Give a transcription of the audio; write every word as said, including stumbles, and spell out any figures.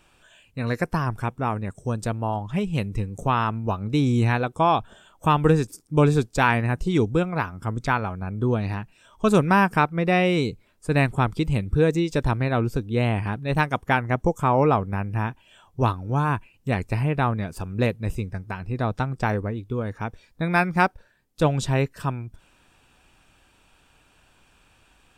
อย่างไรก็ตามครับเราเนี่ยควรจะมองให้เห็นถึงความหวังดีฮะแล้วก็ความบริสุทธิ์บริสุทธิ์ใจนะครับที่อยู่เบื้องหลังคำวิจารณ์เหล่านั้นด้วยฮะคนส่วนมากครับไม่ได้แสดงความคิดเห็นเพื่อที่จะทำให้เรารู้สึกแย่ครับในทางกลับกันครับพวกเขาเหล่านั้นฮะหวังว่าอยากจะให้เราเนี่ยสำเร็จในสิ่งต่างๆที่เราตั้งใจไว้อีกด้วยครับดังนั้นครับจงใช้ค